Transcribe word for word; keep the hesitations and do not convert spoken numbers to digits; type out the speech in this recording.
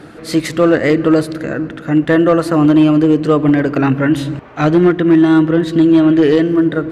Six dollar eight dollars ten டாலர்ஸை வந்து நீங்கள் வந்து வித்ட்ரா பண்ணி எடுக்கலாம் ஃப்ரெண்ட்ஸ். அது மட்டும் இல்லாமல் ஃப்ரெண்ட்ஸ் நீங்கள் வந்து ஏர்ன் பண்ணுற